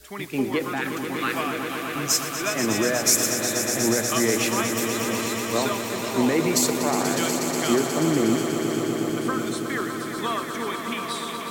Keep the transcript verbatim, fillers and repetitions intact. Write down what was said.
You can get back to peace and rest and recreation. Well, you may be surprised. Hear from me.